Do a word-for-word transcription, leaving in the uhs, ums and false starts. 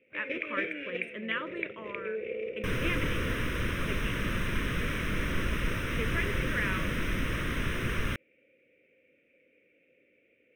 at Picard's place, and now they are examining the case. They're trying to figure out